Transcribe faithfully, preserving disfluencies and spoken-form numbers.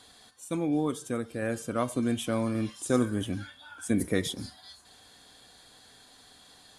Some awards telecasts had also been shown in television syndication.